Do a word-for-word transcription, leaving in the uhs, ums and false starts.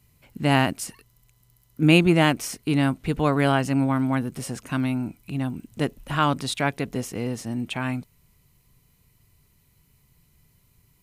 that maybe that's, you know, people are realizing more and more that this is coming, you know, that how destructive this is and trying